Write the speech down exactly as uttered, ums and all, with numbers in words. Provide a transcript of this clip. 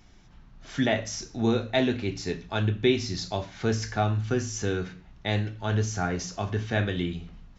Flats were allocated on the basis of first come first served and on the size of the family